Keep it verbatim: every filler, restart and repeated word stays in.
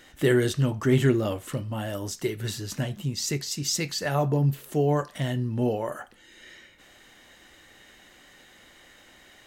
There Is No Greater Love from Miles Davis's nineteen sixty-six album Four and More.